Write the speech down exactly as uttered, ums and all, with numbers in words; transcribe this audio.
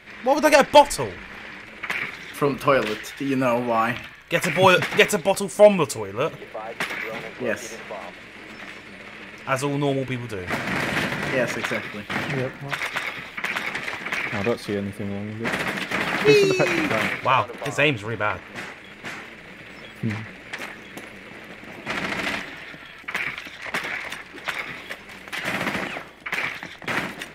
Why would I get a bottle? From the toilet. Do you know why? Get a boy. Get a bottle from the toilet. Yes. As all normal people do. Yes, exactly. Yep. I don't see anything wrong with it. Wow, his aim's really bad. Hmm.